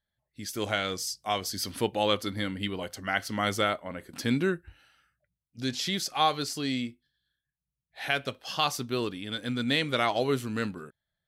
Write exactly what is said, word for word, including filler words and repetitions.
He still has, obviously, some football left in him. He would like to maximize that on a contender. The Chiefs obviously had the possibility, and, and the name that I always remember